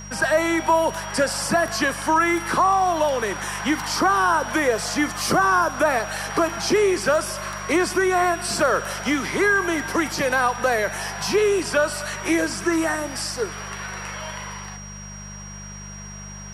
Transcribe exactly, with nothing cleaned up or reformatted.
is able to set you free. Call on him. You've tried this, you've tried that, but Jesus is the answer. You hear me preaching out there. Jesus is the answer.